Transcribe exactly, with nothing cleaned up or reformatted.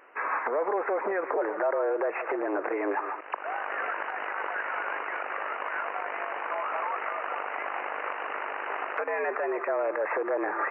Вопросов нет, Коля. Здоровья, удачи тебе на приеме. Принято, Николай, до свидания.